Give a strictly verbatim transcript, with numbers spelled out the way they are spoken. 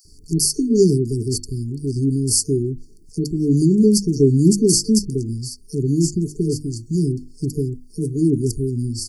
and stimulated by his time at Union School into the remembrance of their mutual sensitiveness that emotional closeness meant until agreed with her in this.